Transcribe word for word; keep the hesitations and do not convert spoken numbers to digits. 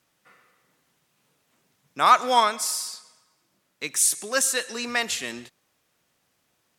not once explicitly mentioned